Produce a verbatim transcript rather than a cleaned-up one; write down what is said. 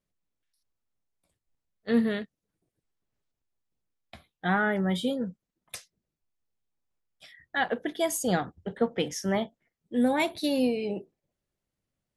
Uhum. Ah, imagino. Ah, porque assim, ó, o que eu penso, né? Não é que